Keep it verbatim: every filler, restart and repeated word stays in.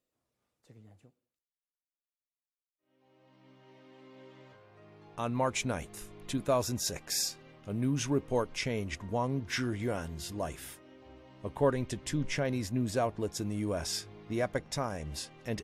这个研究。On March ninth, two thousand six, a news report changed Wang Zhiyuan's life. According to two Chinese news outlets in the U S, the Epoch Times and